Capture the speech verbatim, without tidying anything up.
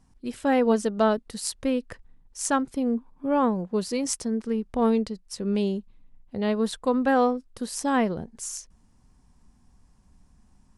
If I was about to speak, something wrong was instantly pointed to me, and I was compelled to silence.